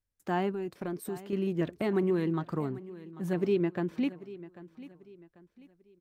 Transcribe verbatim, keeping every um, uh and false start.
настаивает французский лидер Эммануэль Макрон. За время конфликта